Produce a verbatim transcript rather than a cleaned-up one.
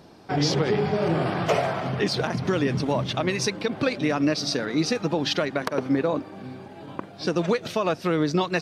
Speed. It's, that's brilliant to watch. I mean, it's completely unnecessary. He's hit the ball straight back over mid-on. So the whip follow-through is not necessary.